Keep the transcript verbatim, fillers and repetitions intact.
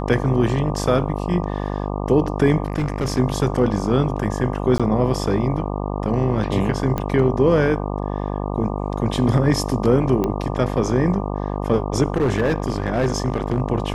tecnologia a gente sabe que todo tempo tem que estar sempre se atualizando, tem sempre coisa nova saindo. Então a Sim. dica sempre que eu dou é continuar estudando o que está fazendo, fazer projetos reais assim para ter um portfólio